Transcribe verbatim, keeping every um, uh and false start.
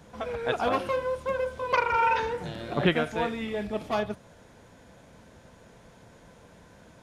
That's I was so Okay, guys. One E and got five.